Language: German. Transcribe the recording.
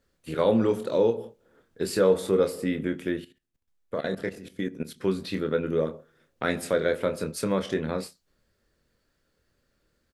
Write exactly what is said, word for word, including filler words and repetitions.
Die Raumluft auch. Ist ja auch so, dass die wirklich beeinträchtigt wird ins Positive, wenn du da ein, zwei, drei Pflanzen im Zimmer stehen hast.